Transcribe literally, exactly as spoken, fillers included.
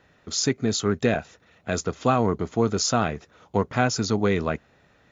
of sickness or death, as the flower before the scythe, or passes away like